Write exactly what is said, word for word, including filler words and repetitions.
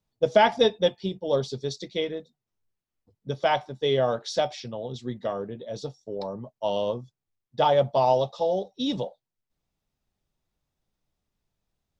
The fact that, that people are sophisticated, the fact that they are exceptional is regarded as a form of diabolical evil.